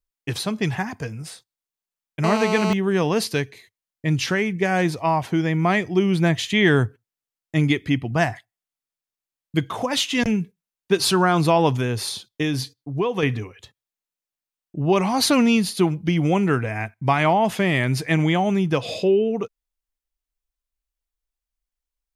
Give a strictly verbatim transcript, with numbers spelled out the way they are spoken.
if something happens? And are they going to be realistic and trade guys off who they might lose next year and get people back? The question that surrounds all of this is, will they do it? What also needs to be wondered at by all fans, and we all need to hold